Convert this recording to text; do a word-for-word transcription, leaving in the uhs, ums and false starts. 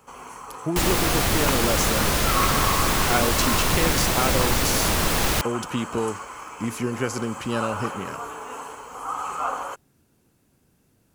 Who's looking for piano lessons? I'll teach kids, adults, old people. If you're interested in piano, hit me up.